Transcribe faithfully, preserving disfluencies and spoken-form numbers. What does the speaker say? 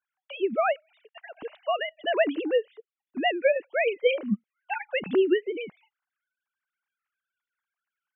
He writes about a Follett when he was a member of Gray's Inn, back when he was in his